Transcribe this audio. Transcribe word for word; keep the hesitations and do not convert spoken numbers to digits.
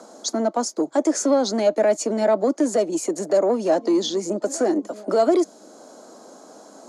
что на посту. От их слаженной оперативной работы зависит здоровье, а то и жизнь пациентов. Глава